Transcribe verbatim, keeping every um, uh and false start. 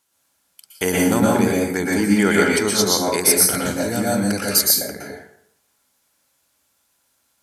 El nombre de vidrio lechoso es relativamente reciente.